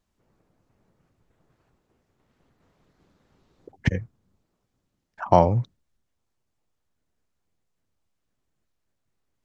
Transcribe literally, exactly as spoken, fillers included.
OK，好。